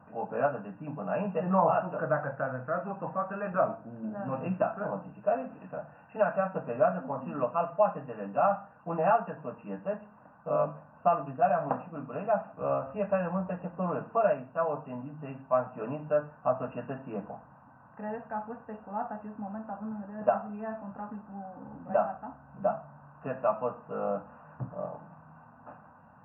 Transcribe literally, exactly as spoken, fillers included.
o perioadă de timp înainte. Nu, spus că dacă se arestează, o să o facă legal. Cu da. Exact, cu notificare. Și în această perioadă, Consiliul Local poate delega unei alte societăți uh, salubrizarea municipiului Brăila, uh, fiecare rămân pe sectorul, fără a exista o tendință expansionistă a societății ECO. Credeți că a fost speculat acest moment, având în vedere da. rezilierea contractului cu Brăila? Da, da. Cred că a fost uh, uh,